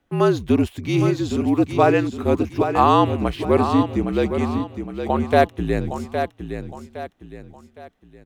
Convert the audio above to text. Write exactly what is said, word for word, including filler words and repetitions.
منٛز دُرستگی ہٕنٛز ضروٗرت والٮ۪ن خٲطرٕ چھُ عام مشورٕ زِ تِم لٲگِن کانٹیکٹ لینس۔